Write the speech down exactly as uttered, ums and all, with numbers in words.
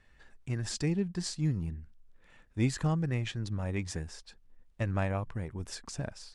In a state of disunion, these combinations might exist and might operate with success.